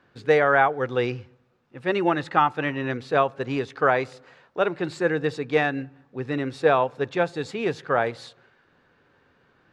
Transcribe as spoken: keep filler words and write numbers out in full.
as they are outwardly. If anyone is confident in himself that he is Christ, let him consider this again within himself, that just as he is Christ,